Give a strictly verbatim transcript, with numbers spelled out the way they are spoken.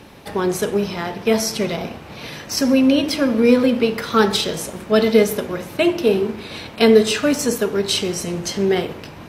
ones that we had yesterday. So we need to really be conscious of what it is that we're thinking and the choices that we're choosing to make.